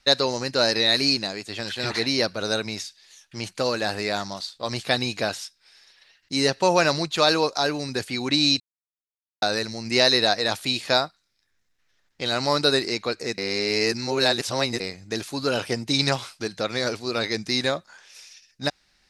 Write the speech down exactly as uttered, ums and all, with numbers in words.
Era todo un momento de adrenalina, ¿viste? Yo, no- yo no quería perder mis, mis tolas, digamos, o mis canicas. Y después, bueno, mucho algo, álbum de figuritas del mundial era, era fija. En algún momento de, eh, col- eh, muy la- le suma de- del fútbol argentino, del torneo del fútbol argentino.